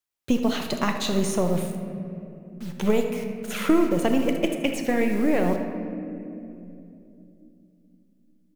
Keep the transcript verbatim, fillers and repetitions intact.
people have to actually sort of break through this. I mean, it, it, it's very real.